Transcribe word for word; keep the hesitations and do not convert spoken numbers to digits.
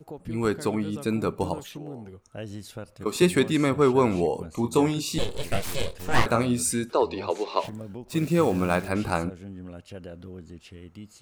因为中医真的不好说。有些学弟妹会问我，读中医系当医师到底好不好？今天我们来谈谈。